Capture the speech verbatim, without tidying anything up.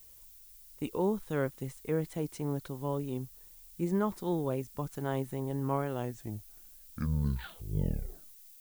The author of this irritating little volume is not always botanizing and moralizing. In this world,